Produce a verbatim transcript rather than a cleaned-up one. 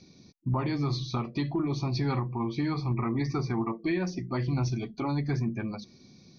Varios de sus artículos han sido reproducidos en revistas europeas y páginas electrónicas internacionales.